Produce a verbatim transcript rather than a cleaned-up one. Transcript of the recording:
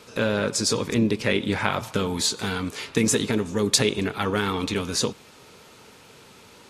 uh, to sort of indicate you have those um, things that you kind of rotating around, you know, the sort of